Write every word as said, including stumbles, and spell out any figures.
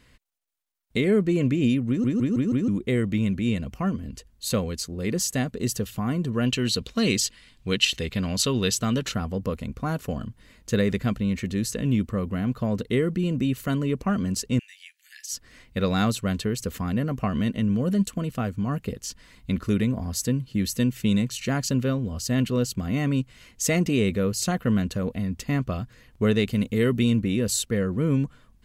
Airbnb really Airbnb an apartment, so its latest step is to find renters a place, which they can also list on the travel booking platform. Today, the company introduced a new program called Airbnb-Friendly Apartments in the U S. It allows renters to find an apartment in more than twenty-five markets, including Austin, Houston, Phoenix, Jacksonville, Los Angeles, Miami, San Diego, Sacramento, and Tampa, where they can Airbnb a spare room